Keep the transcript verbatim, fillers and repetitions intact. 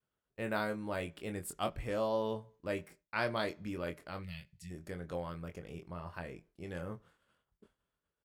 and I'm like, and it's uphill, like I might be like, I'm not gonna go on like an eight mile hike, you know.